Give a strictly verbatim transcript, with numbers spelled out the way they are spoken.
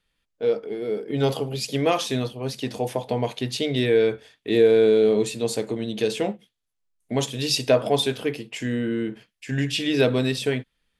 Euh, euh, une entreprise qui marche, c'est une entreprise qui est trop forte en marketing et, euh, et euh, aussi dans sa communication. Moi, je te dis, si tu apprends ce truc et que tu, tu l'utilises à bon escient